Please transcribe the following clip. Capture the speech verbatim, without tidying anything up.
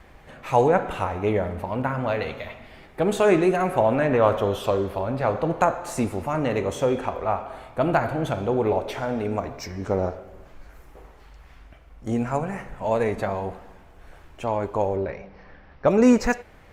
後一排嘅洋房單位嚟嘅，咁所以呢間房呢，你話做睡房就都得，視乎翻你哋個需求啦。咁但係通常都會落窗簾為主噶啦。然後呢，我哋就再過嚟，咁呢出